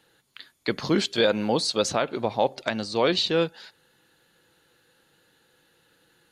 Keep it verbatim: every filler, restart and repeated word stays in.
geprüft werden muss, weshalb überhaupt eine solche